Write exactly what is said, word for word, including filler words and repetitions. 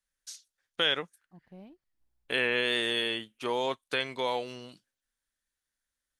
Pero Ok. eh, yo tengo aún